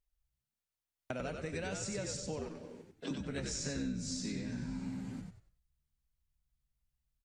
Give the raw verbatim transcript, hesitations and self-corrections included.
para darte gracias por tu presencia.